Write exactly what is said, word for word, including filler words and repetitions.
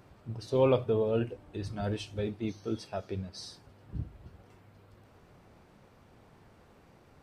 The soul of the world is nourished by people's happiness.